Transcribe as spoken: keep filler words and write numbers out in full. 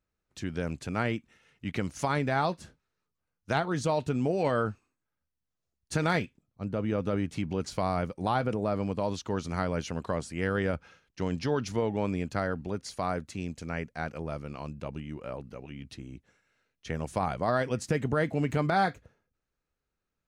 to them tonight. You can find out that result and more tonight on W L W T Blitz five, live at eleven with all the scores and highlights from across the area. Join George Vogel and the entire Blitz five team tonight at eleven on W L W T Channel five. All right, let's take a break. When we come back,